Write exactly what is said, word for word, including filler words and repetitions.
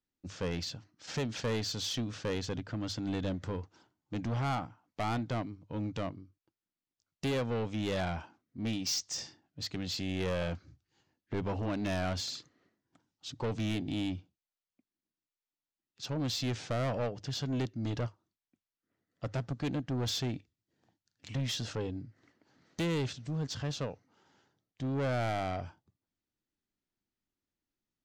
faser. Fem faser, syv faser, det kommer sådan lidt an på. Men du har barndom, ungdom. Der, hvor vi er mest, hvad skal man sige, øh, løber hornen af os. Så går vi ind i, jeg tror man siger fyrre år, det er sådan lidt midter. Og der begynder du at se lyset for enden. Derefter, du er halvtreds år. Du er